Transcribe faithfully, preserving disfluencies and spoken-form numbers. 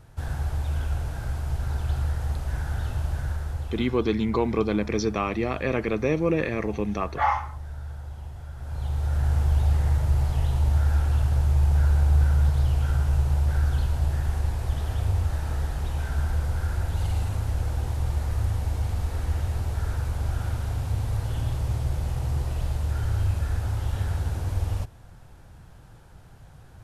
Privo dell'ingombro delle prese d'aria, era gradevole e arrotondato.